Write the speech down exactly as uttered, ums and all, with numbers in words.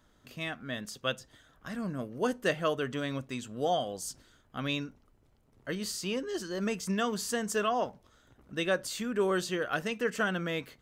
encampments, but I don't know what the hell they're doing with these walls. I mean, are you seeing this? It makes no sense at all. They got two doors here. I think they're trying to make